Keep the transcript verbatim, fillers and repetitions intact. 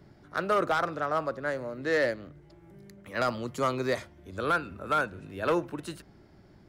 அந்த ஒரு காரணத்தினால தான் பார்த்தீங்கன்னா இவன் வந்து ஏன்னா மூச்சு வாங்குது இதெல்லாம் அதான் இளவு பிடிச்சிச்சு